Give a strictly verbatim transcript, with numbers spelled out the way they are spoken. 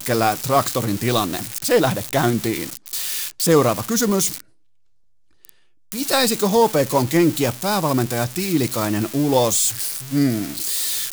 hetkellä traktorin tilanne? Se ei lähde käyntiin. Seuraava kysymys. Pitäisikö H P K:n kenkiä päävalmentaja Tiilikainen ulos? Hmm.